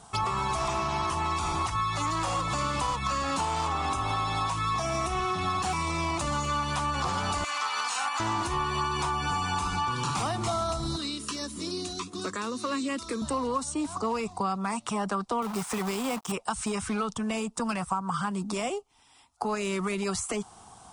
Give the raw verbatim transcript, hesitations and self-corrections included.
Pakalo falahiat ke tolu osif koe koa mai ke atau tolu ke filveia ke afia filotu nei tunga ne whamahani gei koe radio station